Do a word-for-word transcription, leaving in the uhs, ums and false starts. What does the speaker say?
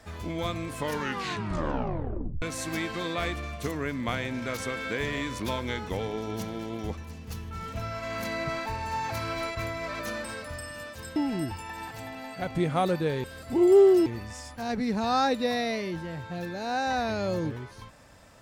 one for each. A sweet light to remind us of days long ago. Ooh. Happy holidays. Woo! Happy holidays. Hello.